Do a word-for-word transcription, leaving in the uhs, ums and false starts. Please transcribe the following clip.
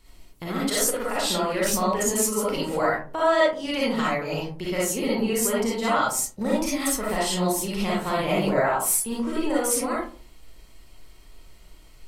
And I'm just the professional your small business was looking for. But you didn't hire me because you didn't use LinkedIn Jobs. LinkedIn has professionals you can't find anywhere else, including those who aren't